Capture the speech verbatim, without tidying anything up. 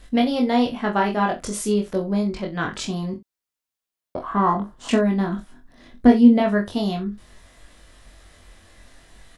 Many a night have I got up to see if the wind had not changed. It had, sure enough, but you never came.